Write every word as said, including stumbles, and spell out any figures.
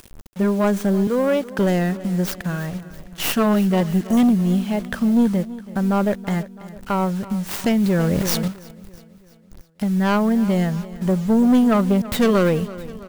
There was a lurid glare in the sky, showing that the enemy had committed another act of incendiarism. And now and then the booming of artillery